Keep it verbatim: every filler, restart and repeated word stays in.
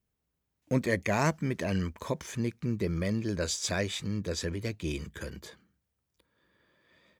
Und er gab mit einem Kopfnicken dem Mändel das Zeichen, dass er wieder gehen könnt.